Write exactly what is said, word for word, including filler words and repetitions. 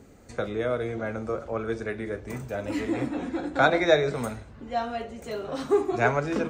कर लिया और ये मैडम तो ऑलवेज रेडी रहती है जाने के लिए। कहाँ लेके जा रही है सुमन? जहाँ मर्जी चलो। जहाँ मर्जी चलो।